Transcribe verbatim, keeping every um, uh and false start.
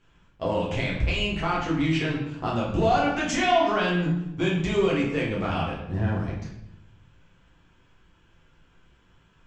a little campaign contribution on the blood of the children than do anything about it. All right.